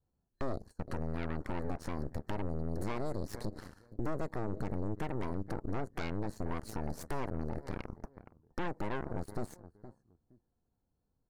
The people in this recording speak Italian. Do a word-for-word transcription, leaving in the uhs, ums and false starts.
e, sottolineava anche la docente, per minimizzare i rischi deve compiere l'intervento voltandosi verso l'esterno del campo. Poi però lo stesso